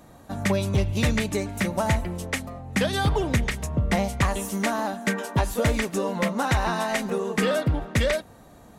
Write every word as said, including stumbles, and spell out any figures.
When you give me dirty wine, yeah, boom. And I smile, I swear you blow my mind, oh. Yeah, yeah.